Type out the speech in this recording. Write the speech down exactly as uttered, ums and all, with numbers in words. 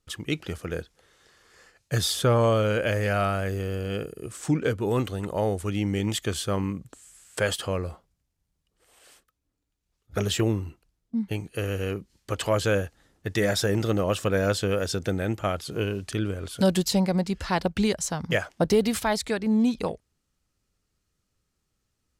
som ikke bliver forladt, at så er jeg øh, fuld af beundring over for de mennesker, som fastholder relationen, mm. ikke? Øh, på trods af, at det er så ændrende også for deres, altså den anden parts øh, tilværelse. Når du tænker med de par, der bliver sammen. Ja. Og det har de faktisk gjort i ni år.